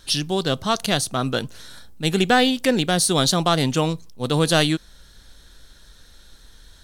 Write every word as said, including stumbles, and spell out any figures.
直播的 Podcast 版本。每个礼拜一跟礼拜四晚上八点钟，我都会在 YouTube